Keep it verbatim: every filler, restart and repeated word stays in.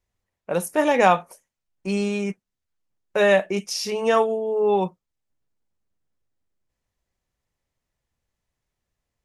Era super legal. E, é, e tinha o.